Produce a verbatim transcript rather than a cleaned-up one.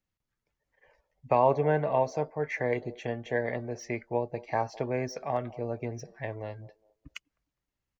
Baldwin also portrayed Ginger in the sequel "The Castaways on Gilligan's Island".